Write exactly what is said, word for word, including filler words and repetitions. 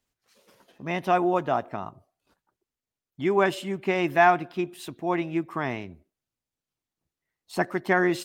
from anti war dot com. U S U K vow to keep supporting Ukraine. Secretary of